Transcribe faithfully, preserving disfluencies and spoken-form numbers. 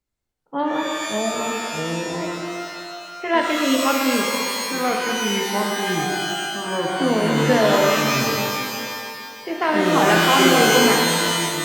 Ơ, Ồ, ồ, thế là cái gì con gì? thế là cái gì con gì? Thế là cái Ôi gì con giời, gì? thế sao em hỏi là con gì cơ mà?